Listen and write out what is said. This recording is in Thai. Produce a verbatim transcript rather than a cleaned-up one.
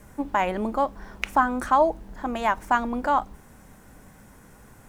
ไปแล้วมึงก็ฟังเขาถ้าไม่อยากฟังมึงก็